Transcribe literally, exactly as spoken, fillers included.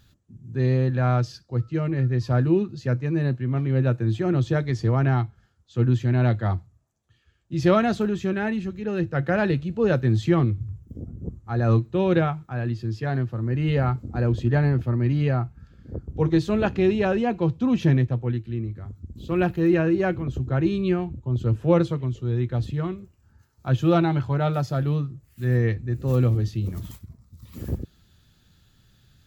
de las cuestiones de salud se atienden en el primer nivel de atención, o sea que se van a solucionar acá. Y se van a solucionar, y yo quiero destacar al equipo de atención, a la doctora, a la licenciada en enfermería, a la auxiliar en enfermería, porque son las que día a día construyen esta policlínica. Son las que día a día, con su cariño, con su esfuerzo, con su dedicación, ayudan a mejorar la salud de, de todos los vecinos.